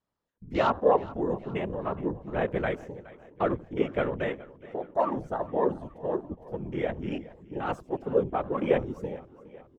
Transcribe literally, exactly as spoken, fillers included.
ব্যাপক বৰষুণে নলাবোৰ ঘূৰাই পেলাইছে আৰু সেইকাৰণে সকলো জাবৰ জোঁথৰ উফন্দি আহি ৰাজপথলৈ বাগৰি আহিছে।